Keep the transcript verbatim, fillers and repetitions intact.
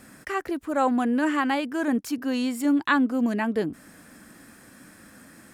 खाख्रिफोराव मोन्नो हानाय गोरोनथि गैयैजों आं गोमोनांदों।